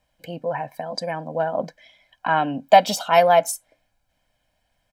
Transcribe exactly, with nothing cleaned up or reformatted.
people have felt around the world. Um, that just highlights